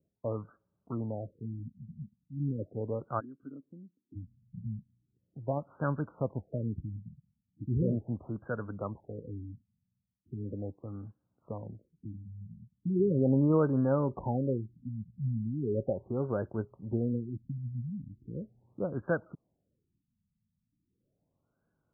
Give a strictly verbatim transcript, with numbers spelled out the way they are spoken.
of remastering email called audio production. Mm-hmm. That sounds like such a fun thing. Mm-hmm. Getting some tapes out of a dumpster and getting to make them songs. Mm-hmm. Yeah, I mean, you already know kind of mm-hmm. what that feels like with doing it with mm-hmm. yeah? Yeah, it's that